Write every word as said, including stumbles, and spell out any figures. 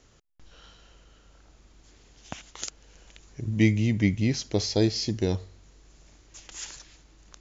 беги беги спасай себя